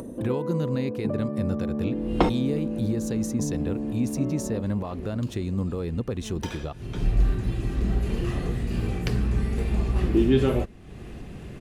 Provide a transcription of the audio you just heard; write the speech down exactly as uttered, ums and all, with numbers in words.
രോഗനിർണയ കേന്ദ്രം എന്ന തരത്തിൽ E I E S I C centre E C G സേവനം വാഗ്ദാനം ചെയ്യുന്നുണ്ടോ എന്ന് പരിശോധിക്കുക.